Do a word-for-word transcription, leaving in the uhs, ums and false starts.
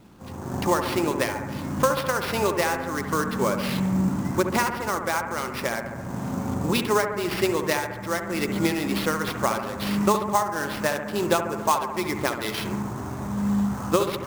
to our single dads. First, our single dads are referred to us. With passing our background check, we direct these single dads directly to community service projects, those partners that have teamed up with Father Figure Foundation. Those